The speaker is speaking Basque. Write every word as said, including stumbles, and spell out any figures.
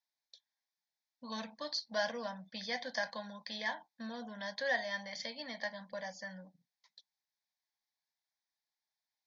Gorputz barruan pilatutako mukia modu naturalean desegin eta kanporatzen du.